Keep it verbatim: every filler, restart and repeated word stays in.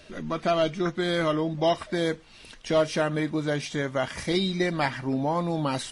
با توجه به حالا اون باخت چهارشنبه گذشته و خیلی محرومان و